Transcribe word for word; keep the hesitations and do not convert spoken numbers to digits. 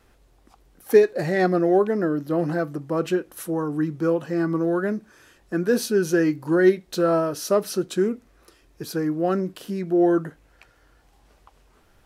fit a Hammond organ or don't have the budget for a rebuilt Hammond organ. And this is a great uh, substitute. It's a one keyboard